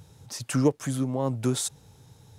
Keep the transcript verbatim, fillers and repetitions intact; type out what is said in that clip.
c'est toujours plus ou moins deux cents